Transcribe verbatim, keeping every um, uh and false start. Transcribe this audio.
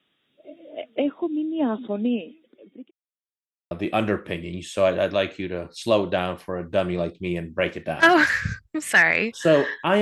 έχω μείνει άφωνη. The underpinnings, so I'd, I'd like you to slow it down for a dummy like me and break it down. Oh, I'm sorry. So I